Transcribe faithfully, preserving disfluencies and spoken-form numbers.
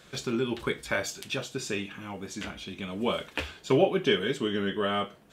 Just a little quick test just to see how this is actually going to work. So what we'll do is we're going to grab